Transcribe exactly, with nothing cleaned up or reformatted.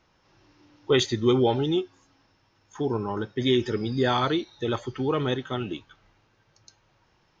Questi due uomini furono le pietre miliari della futura American League.